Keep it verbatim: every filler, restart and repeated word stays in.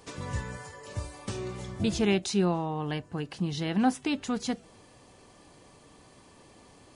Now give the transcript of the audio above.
Biće reči o lepoj književnosti, čuće